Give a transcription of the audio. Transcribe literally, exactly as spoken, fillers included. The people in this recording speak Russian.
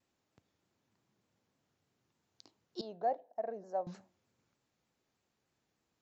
игорь рызов